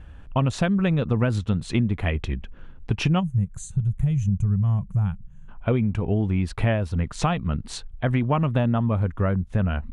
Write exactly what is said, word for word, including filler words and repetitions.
On assembling at the residence indicated, the chinovniks had occasion to remark that, owing to all these cares and excitements, every one of their number had grown thinner.